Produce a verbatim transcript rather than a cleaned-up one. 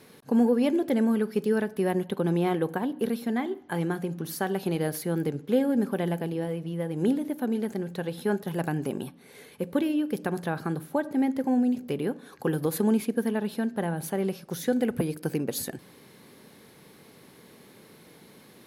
Como gobierno tenemos el objetivo de reactivar nuestra economía local y regional, además de impulsar la generación de empleo y mejorar la calidad de vida de miles de familias de nuestra región tras la pandemia. Es por ello que estamos trabajando fuertemente como ministerio con los doce municipios de la región para avanzar en la ejecución de los proyectos de inversión.